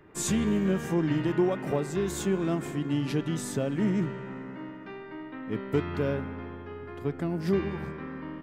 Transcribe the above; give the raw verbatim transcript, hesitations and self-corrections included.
Signe une folie, les doigts croisés sur l'infini, je dis salut. Et peut-être qu'un jour